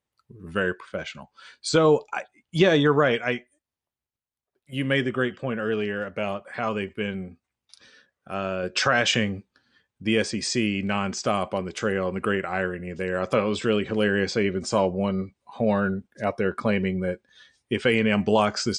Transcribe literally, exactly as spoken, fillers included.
Very professional. So I, yeah, you're right. I, you made the great point earlier about how they've been uh, trashing the S E C nonstop on the trail, and the great irony there. I thought it was really hilarious. I even saw one horn out there claiming that if A and M blocks this